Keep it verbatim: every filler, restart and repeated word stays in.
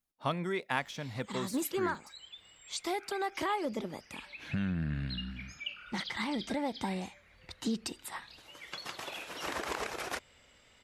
Hungry Action Hippo's Misli malo, šta je to na kraju drveta? Hmm. Na kraju drveta je ptičica.